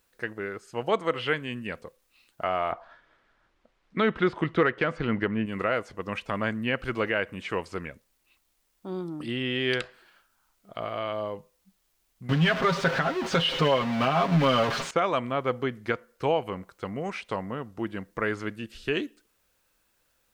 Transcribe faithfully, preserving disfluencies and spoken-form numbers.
как бы свободы выражения нету. А, ну и плюс культура кэнселинга мне не нравится, потому что она не предлагает ничего взамен. Mm-hmm. И а, мне просто кажется, что нам в целом надо быть готовым к тому, что мы будем производить хейт,